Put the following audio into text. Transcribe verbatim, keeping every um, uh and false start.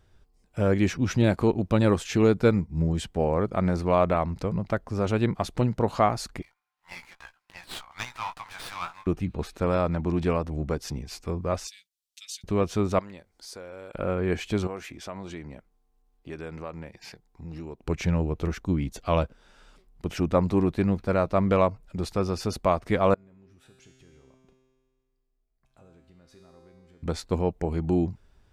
když už mě jako úplně rozčiluje ten můj sport a nezvládám to, no tak zařadím aspoň procházky. Někde něco. Není to o tom, že si lehnu do té postele a nebudu dělat vůbec nic. To asi ta situace za mě se ještě zhorší, samozřejmě. Jeden, dva dny si můžu odpočinout o trošku víc, ale potřebuji tam tu rutinu, která tam byla, dostat zase zpátky, ale nemůžu se přetěžovat. Ale řekněme si na rovinu, že bez toho pohybu